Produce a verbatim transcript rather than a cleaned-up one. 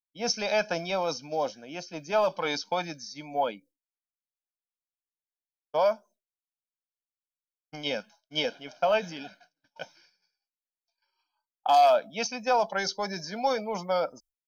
Если это невозможно, если дело происходит зимой, то нет, нет, не в холодильник. А если дело происходит зимой, нужно